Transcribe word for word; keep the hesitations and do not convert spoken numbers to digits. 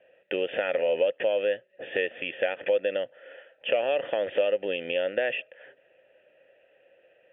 دو سروآباد پاوه، سه سیسق بادنا، چهار خانسار بویمیان دشت.